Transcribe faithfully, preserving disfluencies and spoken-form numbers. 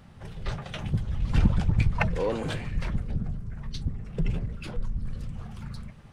Yun.